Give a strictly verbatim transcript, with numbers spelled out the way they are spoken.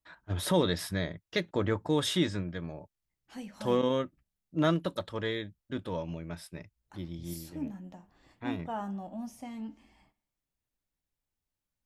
あそうですね。結構旅行シーズンでも、はいはい。と、なんとか取れるとは思いますね。あ、ギリギリでも。そうなんだ。なはい。んかあの温泉